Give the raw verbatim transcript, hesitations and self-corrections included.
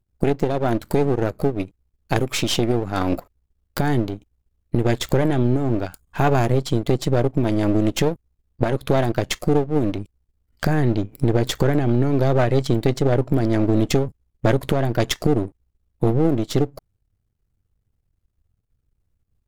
kureetera abantu kwehurira kubi arikushiisha ebyobuhangwa kandi nibakikora na munonga haaba hariho ekintu eki barikumanya ngu nikyo barikutwara nka kikuru obundi kandi nibakikora na munonga haaba hariho ekintu eki barikumanya ngu nikyo barikutwara nka kikuru obundi kiri